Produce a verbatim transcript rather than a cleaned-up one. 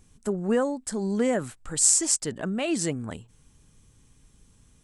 The will to live persisted amazingly.